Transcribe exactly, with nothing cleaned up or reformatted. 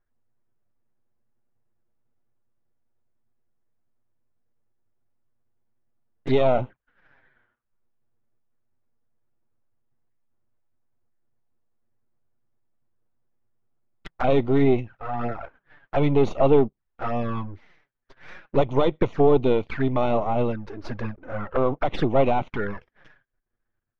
Yeah. I agree. Uh, I mean, there's other, um, like right before the Three Mile Island incident, uh, or actually right after it,